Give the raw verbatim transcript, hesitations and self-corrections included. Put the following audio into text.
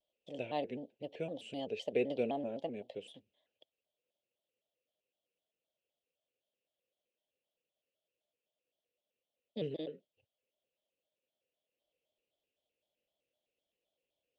Her gün yapıyor musun ya da işte belli dönemlerde mi yapıyorsun? Hı hı.